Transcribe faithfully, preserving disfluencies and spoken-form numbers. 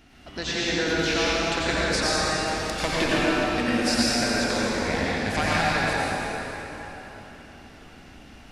Then she did a shot, took it outside, pumped it up, and then something that was going again. If I had